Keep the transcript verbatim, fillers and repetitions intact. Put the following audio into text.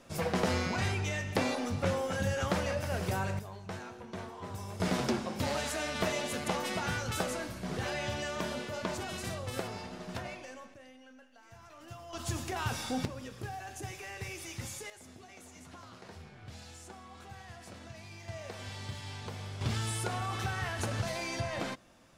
Well, you better take it easy, cause this place is hot. So glad you made it. So glad you made it.